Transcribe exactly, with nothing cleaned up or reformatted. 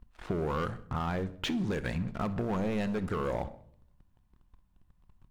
For I've two living, a boy and a girl.